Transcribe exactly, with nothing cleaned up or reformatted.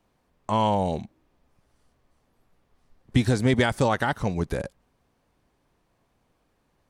Um, because maybe I feel like I come with that.